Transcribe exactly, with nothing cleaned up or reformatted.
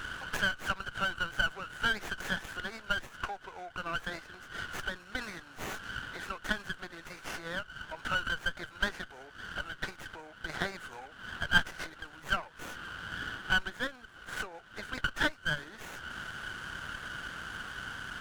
uh, some of the programs that have worked very successfully. Most corporate organisations spend millions, if not tens of millions each year on programs that give measurable and repeatable behavioural and attitudinal results. And we then thought if we could take those